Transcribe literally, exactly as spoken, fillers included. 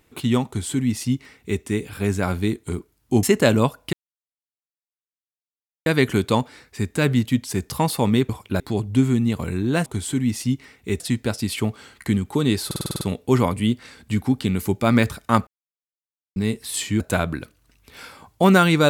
client que celui-ci était réservé euh, au. C'est alors qu'avec le temps, cette habitude s'est transformée pour, la, pour devenir la que celui-ci est superstition que nous connaissons aujourd'hui, du coup qu'il ne faut pas mettre un nez sur la table. On arrive à